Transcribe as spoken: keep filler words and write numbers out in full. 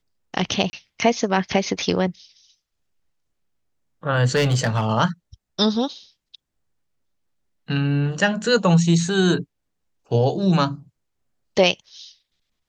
OK，开始吧，开始提问。嗯，所以你想好了啊？嗯哼。嗯，这样这个东西是活物吗？对。